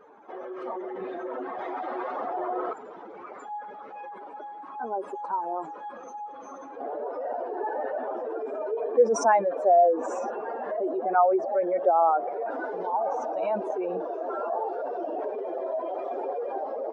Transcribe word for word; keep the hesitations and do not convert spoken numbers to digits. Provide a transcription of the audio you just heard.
I like the tile. Here's a sign that says that you can always bring your dog. Nice, fancy.